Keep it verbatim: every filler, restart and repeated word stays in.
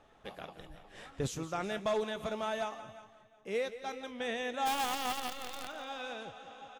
करते हैं। ते सुल्ताने बाऊ ने फरमाया ए तन मेरा